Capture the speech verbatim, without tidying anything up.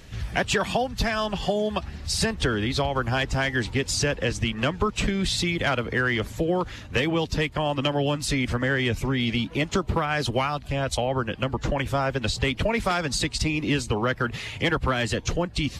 At your hometown home center, these Auburn High Tigers get set as the number two seed out of Area four. They will take on the number one seed from Area three, the Enterprise Wildcats. Auburn at number twenty-five in the state. twenty-five and sixteen is the record. Enterprise at twenty-three